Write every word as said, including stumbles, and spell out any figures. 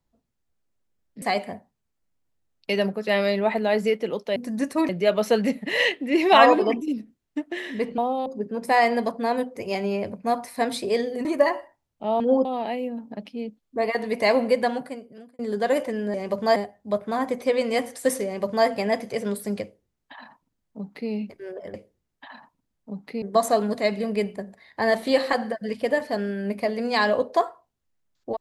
ساعتها. ايه ده؟ ما كنت يعني الواحد لو عايز يقتل قطة انت اديتهولي. دي بصل دي دي اه معلومة بجد، جديدة. بتموت بتموت فعلا، ان بطنها مبت... يعني بطنها بتفهمش ايه اللي ده. اه موت. ايوه اكيد. بجد بيتعبهم جدا، ممكن ممكن لدرجة ان يعني بطنها بطنها تتهري، ان هي تتفصل، يعني بطنها كأنها تتقسم نصين كده. اوكي. اوكي. البصل متعب ليهم جدا. انا في حد قبل كده كان مكلمني على قطة